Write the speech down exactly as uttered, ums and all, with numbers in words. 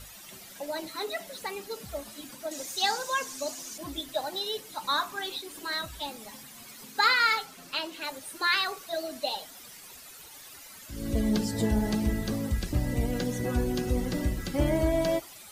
one hundred percent of the proceeds from the sale of our book will be donated to Operation Smile Canada. Bye, and have a smile-filled day. There's joy, there's wonder.